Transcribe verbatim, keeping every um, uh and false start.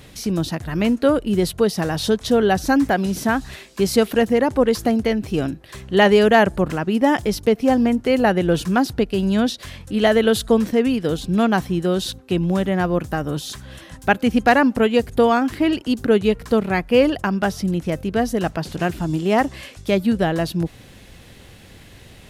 Sacramento y después a las ocho la Santa Misa, que se ofrecerá por esta intención, la de orar por la vida, especialmente la de los más pequeños y la de los concebidos no nacidos que mueren abortados. Participarán Proyecto Ángel y Proyecto Raquel, ambas iniciativas de la Pastoral Familiar que ayuda a las mujeres